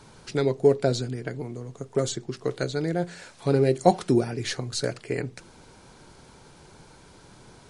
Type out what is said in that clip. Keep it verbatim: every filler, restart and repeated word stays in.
Most nem a kortárszenére gondolok, a klasszikus kortárszenére, hanem egy aktuális hangszerként.